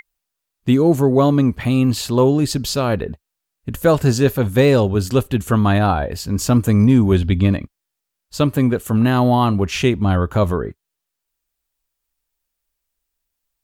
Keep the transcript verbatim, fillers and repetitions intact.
The overwhelming pain slowly subsided. It felt as if a veil was lifted from my eyes and something new was beginning. Something that from now on would shape my recovery.